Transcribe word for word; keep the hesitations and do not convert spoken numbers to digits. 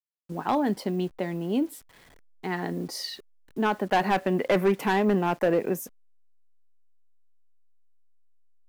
well and to meet their needs. And not that that happened every time, and not that it was